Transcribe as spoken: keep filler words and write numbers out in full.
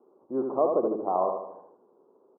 your company's house,